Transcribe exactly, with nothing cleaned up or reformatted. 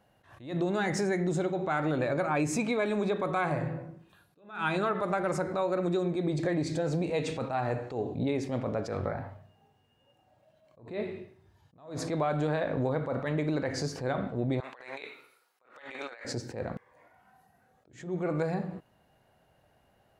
ये दोनों एक्सिस एक दूसरे को पैरेलल है। अगर आई सी की वैल्यू मुझे पता है तो मैं आई नॉट पता कर सकता हूँ, अगर मुझे उनके बीच का डिस्टेंस भी एच पता है तो। ये इसमें पता चल रहा है। ओके, नाउ इसके बाद जो है वो है परपेंडिकुलर एक्सिस थ्योरम, वो भी हम पढ़ेंगे परपेंडिकुलर एक्सिस थ्योरम। तो शुरू करते हैं।